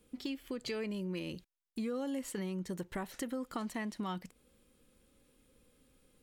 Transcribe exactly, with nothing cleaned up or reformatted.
Thank you for joining me. You're listening to the Profitable Content Marketing